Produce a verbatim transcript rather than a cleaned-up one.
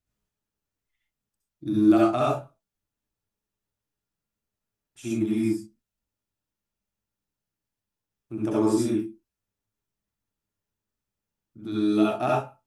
لا، مش انجليزي. انت برازيلي. لا.